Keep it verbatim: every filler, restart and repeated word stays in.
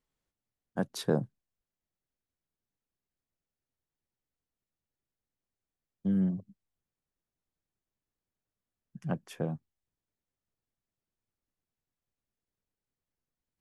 अच्छा। हम्म। अच्छा।